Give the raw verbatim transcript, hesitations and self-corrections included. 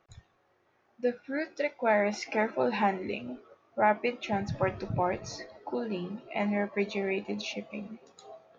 The fruit requires careful handling, rapid transport to ports, cooling, and refrigerated shipping.